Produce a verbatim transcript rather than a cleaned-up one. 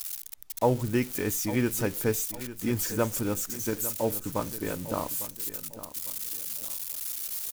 Auch legte es die Redezeit fest, die insgesamt für das Gesetz aufgewandt werden darf.